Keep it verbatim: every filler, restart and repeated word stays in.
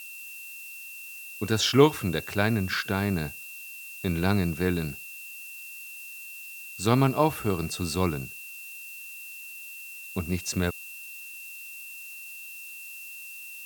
und das Schlurfen der kleinen Steine in langen Wellen. Soll man aufhören zu sollen und nichts mehr